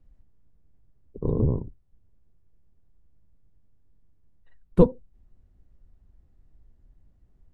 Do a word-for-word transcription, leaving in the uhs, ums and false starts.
तो, तो